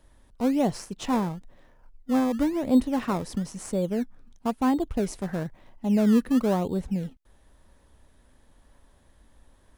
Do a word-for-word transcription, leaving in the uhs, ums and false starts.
"Oh, yes, the child. Well, bring her into the house, Missus Savor. I'll find a place for her, and then you can go out with me."